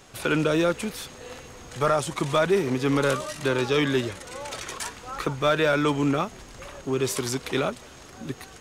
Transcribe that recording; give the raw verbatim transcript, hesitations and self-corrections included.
ፍል እንዳያችሁት በራሱ ክባዴ የመጀመሪያ ደረጃው ይለያል ክባዴ ያለው ቡና ወደ ስር ዝቅ ይላል ልክ